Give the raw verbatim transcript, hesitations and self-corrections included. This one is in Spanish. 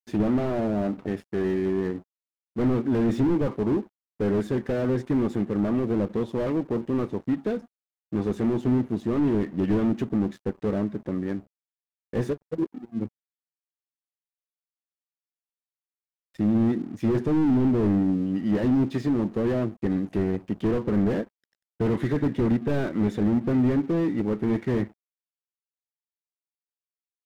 se llama, este, bueno, le decimos Vaporub, pero es el cada vez que nos enfermamos de la tos o algo, corto unas hojitas, nos hacemos una infusión y, y ayuda mucho como expectorante también. Eso, sí, sí, es todo un mundo y, y hay muchísimo todavía que, que, que quiero aprender, pero fíjate que ahorita me salió un pendiente y voy a tener que